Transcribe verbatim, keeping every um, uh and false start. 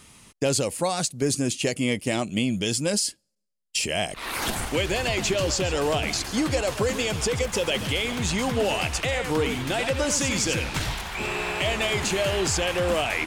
Does a Frost business checking account mean business? Check. With N H L Center Ice, you get a premium ticket to the games you want every night of the season. N H L Center Ice.